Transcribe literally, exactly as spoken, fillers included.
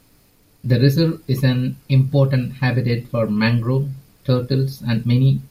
The reserve is an important habitat for mangrove turtles and many